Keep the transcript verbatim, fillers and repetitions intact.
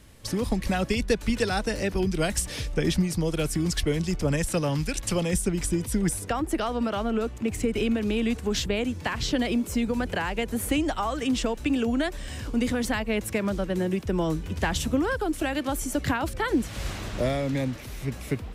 Besuch. Und genau dort bei den Läden eben unterwegs, da ist mein Moderationsgespöntchen Vanessa Lander. Vanessa, wie sieht es aus? Ganz egal, wo man anschaut, man sieht immer mehr Leute, die schwere Taschen im Zeug tragen. Das sind alle in Shopping-Laune. Und ich würde sagen, jetzt gehen wir da den Leuten mal in die Tasche schauen und fragen, was sie so gekauft haben. Äh, wir haben für, für